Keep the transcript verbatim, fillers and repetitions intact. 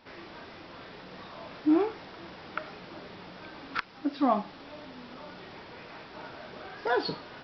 Hmm? What's wrong? Yes.